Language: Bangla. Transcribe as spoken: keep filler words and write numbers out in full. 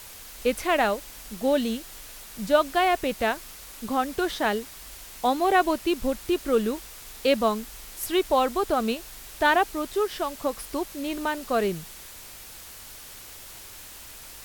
এছাড়াও গোলি, জগ্গায়াপেটা, ঘণ্টসাল, অমরাবতী ভট্টিপ্রোলু এবং শ্রী পর্বতমে তাঁরা প্রচুর সংখ্যক স্তূপ নির্মাণ করেন।